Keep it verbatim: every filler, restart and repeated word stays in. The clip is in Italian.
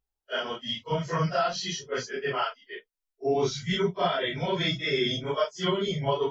eh, di confrontarsi su queste tematiche o sviluppare nuove idee e innovazioni in modo